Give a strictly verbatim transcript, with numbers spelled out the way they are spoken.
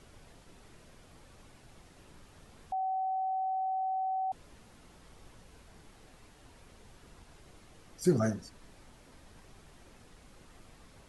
Silêncio.